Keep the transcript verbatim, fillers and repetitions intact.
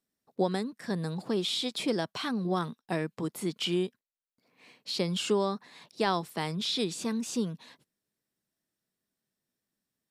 我们可能会失去了盼望而不自知。神说，要凡事相信，